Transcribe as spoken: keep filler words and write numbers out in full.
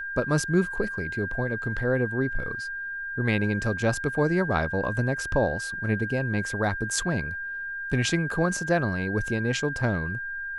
but must move quickly to a point of comparative repose, remaining until just before the arrival of the next pulse when it again makes a rapid swing, finishing coincidentally with the initial tone